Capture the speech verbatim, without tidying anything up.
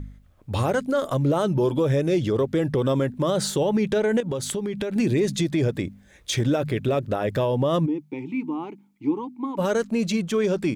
ભારતના અમલાન બોર્ગોહેને યુરોપિયન ટુર્નામેન્ટમાં સો મીટર અને બસો મીટરની રેસ જીતી હતી. છેલ્લા કેટલાક દાયકાઓમાં મેં પહેલીવાર યુરોપમાં ભારતની જીત જોઈ હતી.